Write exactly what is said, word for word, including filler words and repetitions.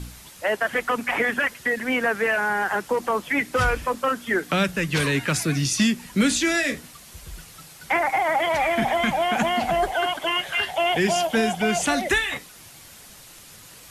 Eh, t'as fait comme Cahuzac, c'est lui, il avait un, un compte en Suisse, toi, un contentieux. Ah, ta gueule, allez, casse-toi d'ici. Monsieur Espèce de saleté.